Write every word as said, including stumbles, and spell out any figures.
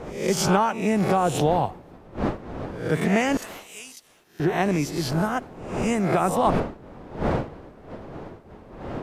It's not in God's law. The command to hate your enemies is not in God's law.